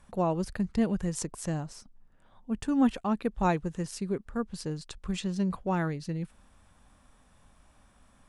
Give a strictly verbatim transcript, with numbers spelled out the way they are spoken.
Qua was content with his success, or too much occupied with his secret purposes to push his inquiries any further.